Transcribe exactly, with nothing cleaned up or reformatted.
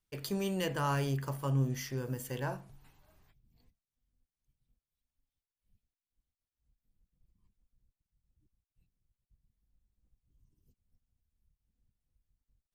Kiminle daha iyi kafan uyuşuyor mesela?